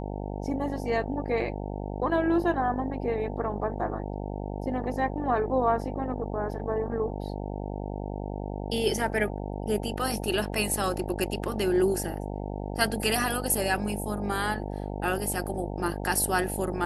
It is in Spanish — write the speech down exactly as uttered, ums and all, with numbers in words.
sin necesidad como que una blusa nada más me quede bien para un pantalón, sino que sea como algo básico en lo que pueda hacer varios looks. Y, o sea, pero ¿qué tipo de estilo has pensado? Tipo, ¿qué tipos de blusas? O sea, ¿tú quieres algo que se vea muy formal, algo que sea como más casual, formal?